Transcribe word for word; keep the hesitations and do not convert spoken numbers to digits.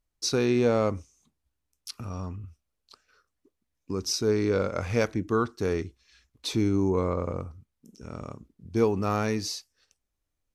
say, uh, um, let's say a, a happy birthday to uh, uh, Bill Nye's